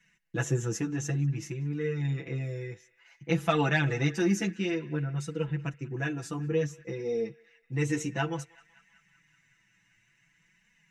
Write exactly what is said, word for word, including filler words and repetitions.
La sensación de ser invisible es, es favorable. De hecho, dicen que, bueno, nosotros en particular, los hombres, eh, necesitamos